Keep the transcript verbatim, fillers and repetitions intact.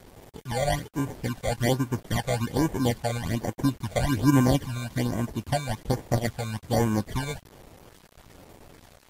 Ja, ist von zweitausend bis zweitausendelf in der Formel eins aktiv gefahren. siebenundneunzig ist in der Formel eins gekommen als Testfahrer von McLaren Mercedes.